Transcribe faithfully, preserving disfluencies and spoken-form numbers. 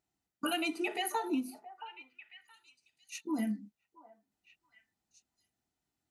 Olha, eu nem tinha pensado nisso. Excelente.